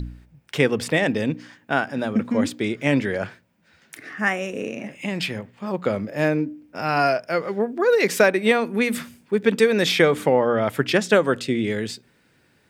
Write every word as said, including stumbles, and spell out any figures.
Caleb stand-in, uh, and that would, of mm-hmm. course, be Andrea. Hi. Andrea, welcome. And uh, we're really excited. You know, we've we've been doing this show for uh, for just over two years.